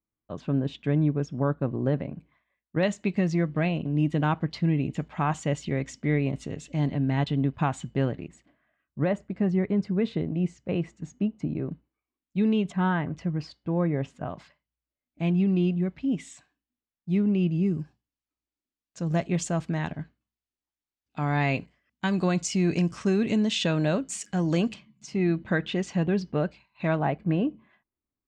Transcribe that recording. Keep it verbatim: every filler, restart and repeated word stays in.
from the strenuous work of living. Rest because your brain needs an opportunity to process your experiences and imagine new possibilities. Rest because your intuition needs space to speak to you. You need time to restore yourself, and you need your peace. You need you. So let yourself matter. All right. I'm going to include in the show notes a link to purchase Heather's book, Hair Like Me.